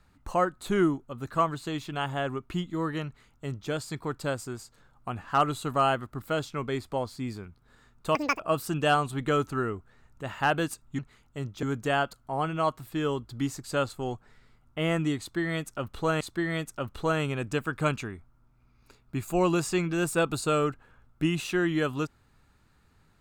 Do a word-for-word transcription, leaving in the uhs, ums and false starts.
part two of the conversation I had with Pete Yorgan and Justin Cortese on how to survive a professional baseball season. Talking about the ups and downs we go through, the habits you and to adapt on and off the field to be successful, and the experience of playing experience of playing in a different country. Before listening to this episode, be sure you have listened